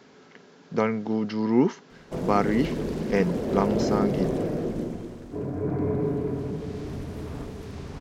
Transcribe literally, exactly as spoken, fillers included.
Dangojiru Barfi and Lasagne